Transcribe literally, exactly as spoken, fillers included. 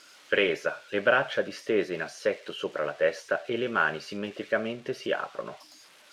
Presa, le braccia distese in assetto sopra la testa e le mani simmetricamente si aprono.